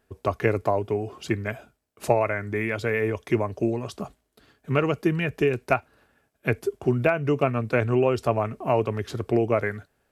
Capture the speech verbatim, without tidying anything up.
mutta kertautuu sinne far-endiin ja se ei ole kivan kuulosta. Ja me ruvettiin miettimään, että, että kun Dan Dugan on tehnyt loistavan Automixer-plugarin